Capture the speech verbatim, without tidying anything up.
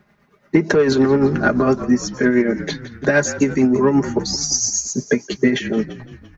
Little is known about this period, thus giving room for speculation.